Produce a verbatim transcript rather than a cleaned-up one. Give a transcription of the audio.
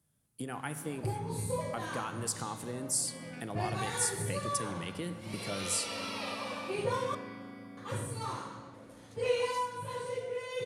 You know, I think I've gotten this confidence, and a lot of it's fake it till you make it, because